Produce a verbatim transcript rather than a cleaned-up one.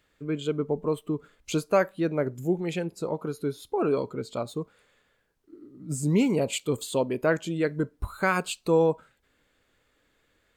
być, żeby po prostu przez tak jednak dwóch miesięcy okres, to jest spory okres czasu, zmieniać to w sobie, tak? Czyli jakby pchać to